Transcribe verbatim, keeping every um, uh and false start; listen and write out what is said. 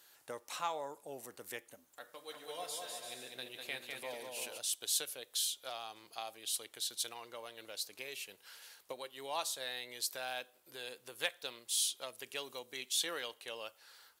their power over the victim. Right, but what you are saying, and, and you can't divulge uh, specifics, um, obviously, because it's an ongoing investigation, but what you are saying is that the, the victims of the Gilgo Beach serial killer